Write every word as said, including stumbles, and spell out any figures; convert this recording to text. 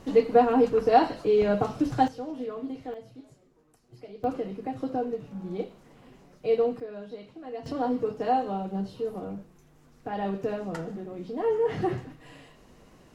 J'ai découvert Harry Potter et euh, par frustration, j'ai eu envie d'écrire la suite, puisqu'à l'époque, il n'y avait que quatre tomes de publiés. Et donc, euh, j'ai écrit ma version d'Harry Potter, euh, bien sûr, euh, pas à la hauteur euh, de l'original.